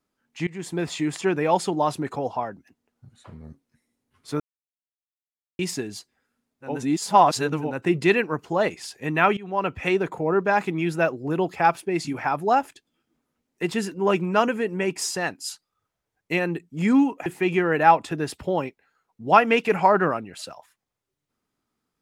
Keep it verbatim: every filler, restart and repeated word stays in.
Juju Smith-Schuster. They also lost Mecole Hardman. So pieces oh, these tosses that they didn't replace. And now you want to pay the quarterback and use that little cap space you have left? It just, like, none of it makes sense. And you figure it out to this point. Why make it harder on yourself?